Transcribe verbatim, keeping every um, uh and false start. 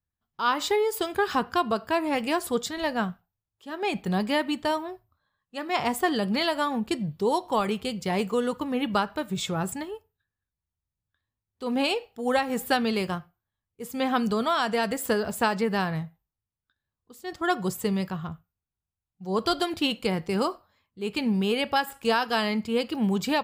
आशा ये सुनकर हक्का बक्का रह गया और सोचने लगा, क्या मैं इतना गया बीता हूँ, या मैं ऐसा लगने लगा हूं कि दो कौड़ी के जाई गोलों को मेरी बात पर विश्वास नहीं। तुम्हें पूरा हिस्सा मिलेगा, इसमें हम दोनों आधे आधे साझेदार हैं, उसने थोड़ा गुस्से में कहा। वो तो तुम ठीक कहते हो, लेकिन मेरे पास क्या गारंटी है कि मुझे